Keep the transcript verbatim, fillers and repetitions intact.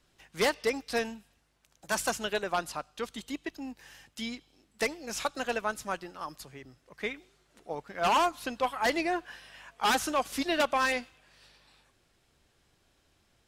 Wer denkt denn, dass das eine Relevanz hat? Dürfte ich die bitten, die denken, es hat eine Relevanz, mal den Arm zu heben? Okay? Okay. Ja, sind doch einige, aber es sind auch viele dabei.